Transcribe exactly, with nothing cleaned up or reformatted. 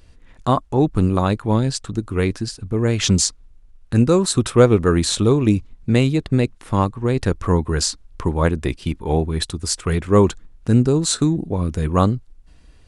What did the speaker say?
are open likewise to the greatest aberrations, and those who travel very slowly may yet make far greater progress, provided they keep always to the straight road, than those who, while they run,